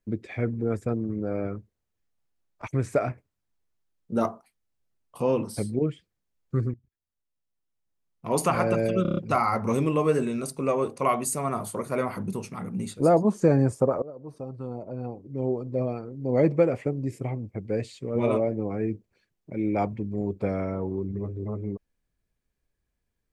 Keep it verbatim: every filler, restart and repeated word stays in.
بتحب مثلا آه، احمد السقا؟ لا خالص. بتحبوش؟ هو اصلا حتى آه، الفيلم بتاع ابراهيم الابيض اللي الناس كلها طالعه بيه السما، انا اتفرجت عليه ما حبيتهوش، ما عجبنيش لا اساسا. بص يعني الصراحه، لا بص انا انا نوع- نوع- نوعيه بقى الافلام دي صراحه ما بحبهاش، ولا ولا بقى نوعيه العبد موتة واللي